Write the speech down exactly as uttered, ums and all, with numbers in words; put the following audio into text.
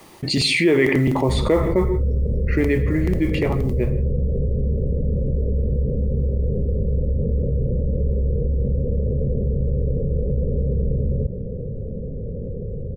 Le tissu avec le microscope, je n'ai plus vu de pyramide.